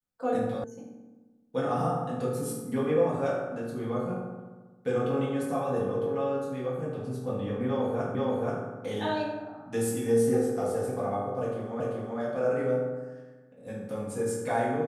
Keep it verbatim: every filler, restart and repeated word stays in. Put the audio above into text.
Correcto, sí. Bueno, ajá, entonces yo me iba a bajar del sub y baja, pero otro niño estaba del otro lado del sub y baja, entonces cuando yo me iba a bajar, él Ay, no. decide si es- hacerse para abajo para que yo me vaya para arriba, entonces caigo